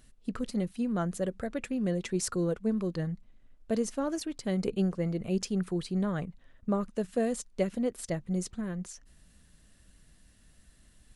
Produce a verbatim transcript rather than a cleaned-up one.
He put in a few months at a preparatory military school at Wimbledon, but his father's return to England in eighteen forty-nine marked the first definite step in his plans.